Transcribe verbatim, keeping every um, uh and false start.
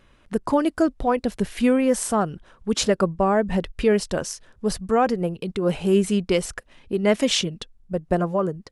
The conical point of the furious sun, which like a barb had pierced us, was broadening into a hazy disk, inefficient but benevolent.